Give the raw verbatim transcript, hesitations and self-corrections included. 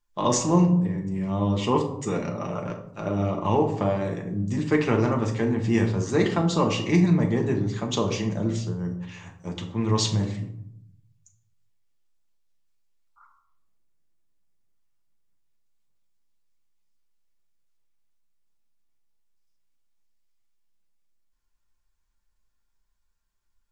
اصلا يعني اه شفت آه، آه، اهو، فدي الفكره اللي انا بتكلم فيها. فازاي خمسة وعشرين، ايه المجال اللي ال خمسة وعشرين الف آه، تكون راس مال فيه؟